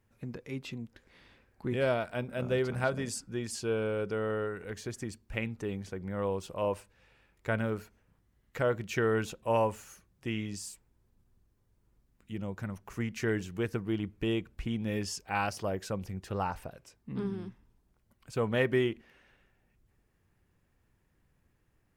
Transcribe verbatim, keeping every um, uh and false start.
in the ancient Greek. Yeah, and, and uh, they even have these these uh, there exist these paintings like murals of kind of caricatures of these, you know, kind of creatures with a really big penis as like something to laugh at. Mm-hmm. So maybe